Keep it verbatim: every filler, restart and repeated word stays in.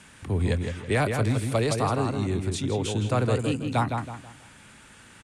på her. Ja, for det, for det jeg startede i, for ti år siden, der har det været en lang